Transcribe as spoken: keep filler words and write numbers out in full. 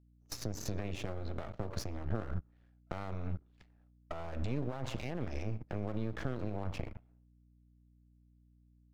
since today's show is about focusing on her, um, uh, do you watch anime, and what are you currently watching?